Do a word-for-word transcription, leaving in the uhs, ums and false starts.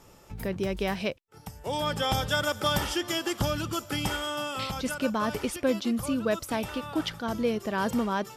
कर दिया गया है, जिसके बाद इस पर जिनसी वेबसाइट के कुछ काबिल एतराज़ मवाद